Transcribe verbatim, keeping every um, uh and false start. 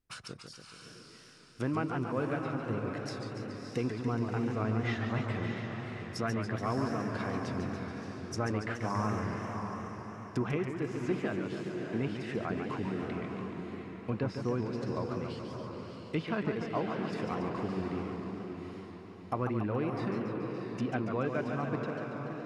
Wenn man an Golgatha denkt, denkt man an seine Schrecken, seine Grausamkeiten, seine Qualen. Du hältst es sicherlich nicht für eine Komödie. Und das solltest du auch nicht. Ich halte es auch nicht für eine Komödie. Aber die Leute, die an Golgatha